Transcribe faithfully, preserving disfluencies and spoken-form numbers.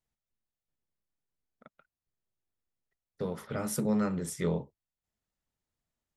と、フランス語なんですよ。